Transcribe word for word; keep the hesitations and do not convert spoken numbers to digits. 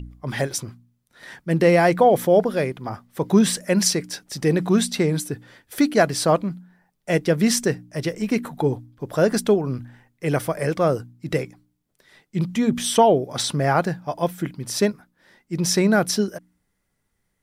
om halsen. Men da jeg i går forberedte mig for Guds ansigt til denne gudstjeneste, fik jeg det sådan, at jeg vidste, at jeg ikke kunne gå på prædikestolen eller for alteret i dag. En dyb sorg og smerte har opfyldt mit sind. I den senere tid